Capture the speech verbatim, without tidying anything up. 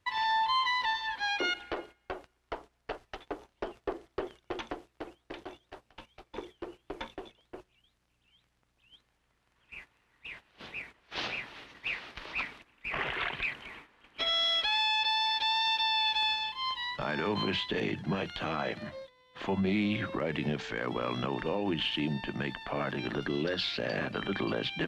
I'd overstayed my time. For me, writing a farewell note always seemed to make parting a little less sad, a little less difficult.